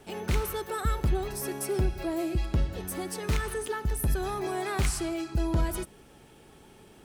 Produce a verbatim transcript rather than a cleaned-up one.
Getting closer, but I'm closer to break. The tension rises like a storm when I shake. The wisest